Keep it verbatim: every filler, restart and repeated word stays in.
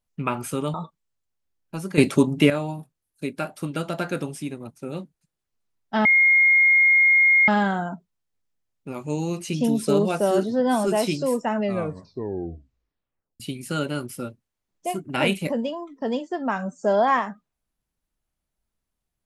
蟒蛇咯，哦它是可以吞掉，可以大吞掉大大个东西的蟒蛇咯。啊啊，然后青竹青蛇的话是竹蛇就是那种是青在树上面的，啊，so 青色的那种蛇，这样是哪一条？肯肯定肯定是蟒蛇啊。